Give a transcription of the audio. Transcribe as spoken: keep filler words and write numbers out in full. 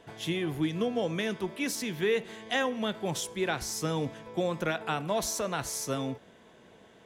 e no momento o que se vê é uma conspiração contra a nossa nação.